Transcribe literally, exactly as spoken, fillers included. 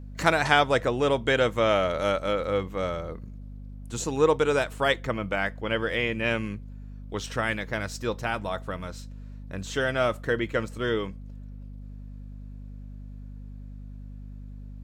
kind of have like a little bit of uh, uh, of uh, just a little bit of that fright coming back whenever A and M was trying to kind of steal Tadlock from us. And sure enough, Kirby comes through.